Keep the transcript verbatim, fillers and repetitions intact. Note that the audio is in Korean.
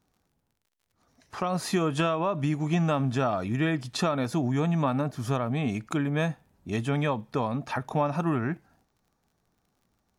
프랑스 여자와 미국인 남자, 유레일 기차 안에서 우연히 만난 두 사람이 이끌림에 예정이 없던 달콤한 하루를